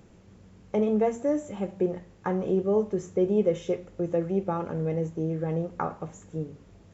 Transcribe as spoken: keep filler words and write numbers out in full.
and investors have been unable to steady the ship with a rebound on Wednesday running out of steam